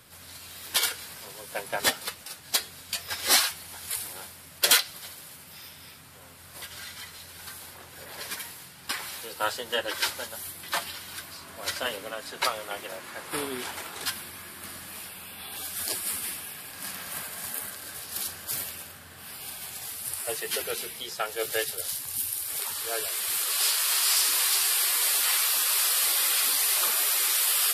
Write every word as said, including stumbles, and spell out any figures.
Tekan这是他现在的举分了。晚上有跟他吃饭，有拿给他看。嗯。而且这个是第三个 batch 了，不要养。